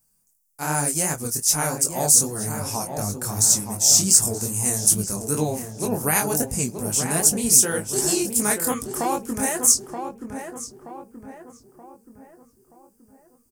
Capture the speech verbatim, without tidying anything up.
Uh, yeah, but the child's uh, yeah, also wearing a hot dog costume, and she's holding hands with a little little rat with a paintbrush, and that's me, sir. Can I come crawl up your pants?